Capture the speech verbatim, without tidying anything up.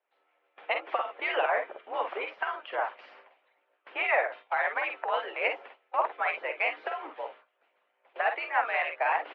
and popular movie soundtracks. Here are my full list of my second songbook: Latin American